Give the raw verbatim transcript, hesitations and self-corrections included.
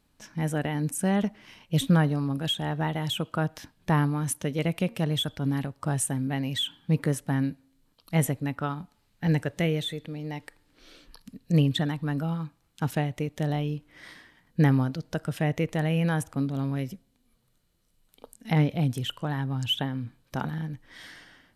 ez a rendszer, és nagyon magas elvárásokat támaszt a gyerekekkel és a tanárokkal szemben is, miközben ezeknek a, ennek a teljesítménynek nincsenek meg a, a feltételei, nem adottak a feltételei. Én azt gondolom, hogy egy, egy iskolában sem talán.